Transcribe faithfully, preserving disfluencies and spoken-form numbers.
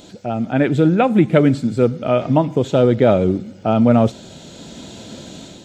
Um, and it was a lovely coincidence a, a month or so ago um, when I was